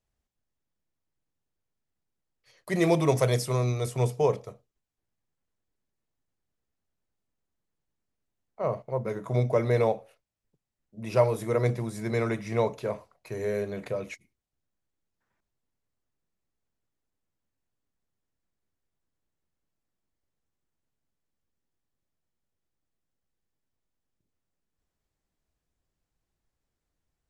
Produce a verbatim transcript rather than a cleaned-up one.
Quindi mo tu non fai nessuno, nessuno sport? Ah, vabbè, che comunque almeno, diciamo, sicuramente usi di meno le ginocchia che nel calcio.